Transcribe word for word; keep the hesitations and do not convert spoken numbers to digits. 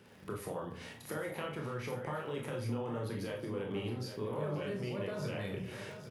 reform. It's very controversial, partly because no one knows exactly what it means. What does that mean exactly?